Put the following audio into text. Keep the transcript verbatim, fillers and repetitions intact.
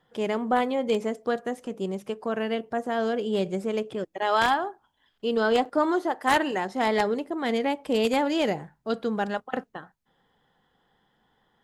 que era un baño de esas puertas que tienes que correr el pasador y ella se le quedó trabado y no había cómo sacarla. O sea, la única manera que ella abriera o tumbar la puerta.